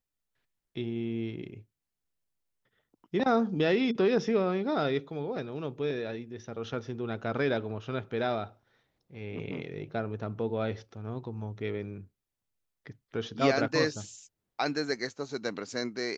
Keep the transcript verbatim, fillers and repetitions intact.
Y, y nada, de ahí todavía sigo acá y es como, bueno, uno puede ahí desarrollar siendo una carrera como yo no esperaba Ujú. eh, dedicarme tampoco a esto, ¿no? Como que ven, que proyectaba Y otra cosa. antes, antes de que esto se te presente,